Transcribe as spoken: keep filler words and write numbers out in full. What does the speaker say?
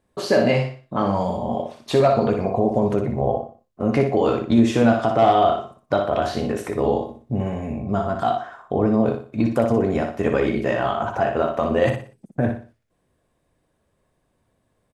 そしたらね、あの、中学校の時も高校の時も、うん結構優秀な方だったらしいんですけど、うん、まあなんか、俺の言った通りにやってればいいみたいなタイプだったんで、